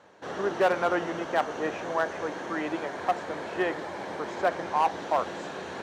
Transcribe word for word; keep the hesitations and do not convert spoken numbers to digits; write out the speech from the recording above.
Here we've got another unique application. We're actually creating a custom jig for second op parts.